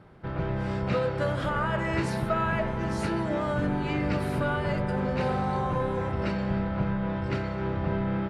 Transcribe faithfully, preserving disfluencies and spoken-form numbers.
But the hardest fight is the one you fight alone.